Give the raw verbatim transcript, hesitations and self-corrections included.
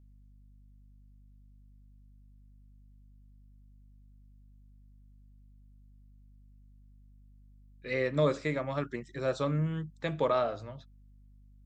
Eh, no, es que digamos al principio, o sea, son temporadas, ¿no?